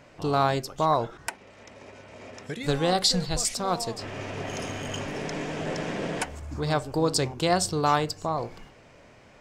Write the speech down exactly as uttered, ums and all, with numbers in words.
light bulb. The reaction has started. We have got a gas light bulb.